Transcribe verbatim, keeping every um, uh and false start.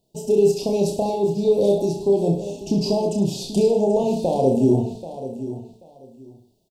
that has transpired here at this prison to try to scare the life out of you.